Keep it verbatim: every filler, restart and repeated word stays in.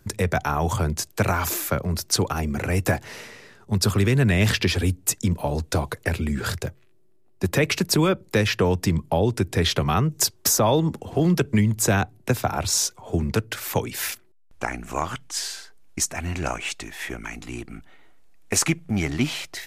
und eben auch treffen und zu einem reden und so ein bisschen wie einen nächsten Schritt im Alltag erleuchten. Der Text dazu, der steht im Alten Testament, Psalm hundertneunzehn, der Vers hundertfünf. Dein Wort ist eine Leuchte für mein Leben. Es gibt mir Licht